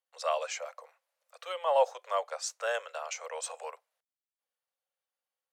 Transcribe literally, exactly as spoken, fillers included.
Zálešákom. A tu je malá ochutnávka z tém nášho rozhovoru.